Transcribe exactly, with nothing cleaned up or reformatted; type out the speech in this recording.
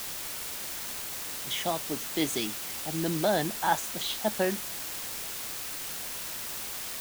The shop was busy, and the man asked the shepherd,